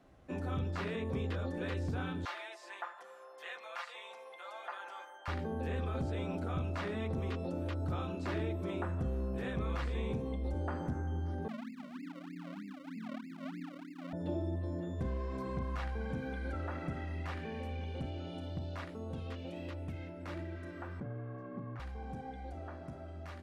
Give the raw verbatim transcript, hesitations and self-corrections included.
Come take me the place I'm chasing. Limousine, no, no, no. Limousine, come take me, come take me. Limousine.